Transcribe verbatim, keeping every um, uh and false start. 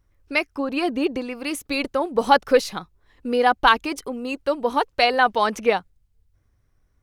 ਮੈਂ ਕੋਰੀਅਰ ਦੀ delivery speed ਤੋਂ ਬਹੁਤ ਖੁਸ਼ ਹਾਂ। ਮੇਰਾ ਪੈਕੇਜ ਉਮੀਦ ਤੋਂ ਬਹੁਤ ਪਹਿਲਾਂ ਪਹੁੰਚ ਗਿਆ!